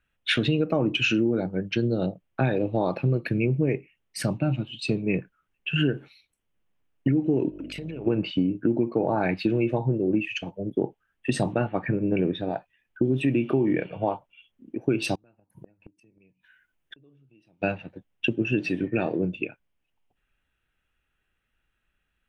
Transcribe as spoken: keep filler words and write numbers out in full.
首先一个道理就是，如果两个人真的爱的话，他们肯定会想办法去见面。就是如果签证有问题，如果够爱，其中一方会努力去找工作，去想办法看能不能留下来；如果距离够远的话，会想办法怎么样可以见面。这都是可以想办法的，这不是解决不了的问题啊。